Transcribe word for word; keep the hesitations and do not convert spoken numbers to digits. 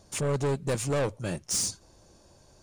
further developments.